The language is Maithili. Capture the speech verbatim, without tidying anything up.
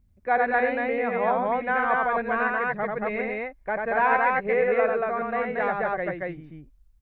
करलई में हम बिना अपन नाक झपने कचरा के ढेर लग नहीं जा सकै छी।